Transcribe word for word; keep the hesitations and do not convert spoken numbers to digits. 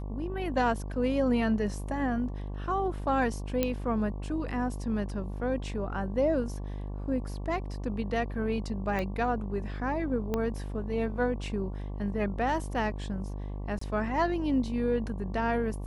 We may thus clearly understand how far astray from a true estimate of virtue are those who expect to be decorated by God with high rewards for their virtue and their best actions, as for having endured the direst